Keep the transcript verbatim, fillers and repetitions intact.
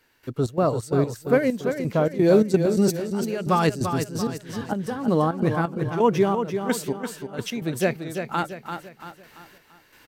as well. So it's a very interesting character. He owns a business and he advises businesses. And down the line we have Georgiana Bristol, a chief executive at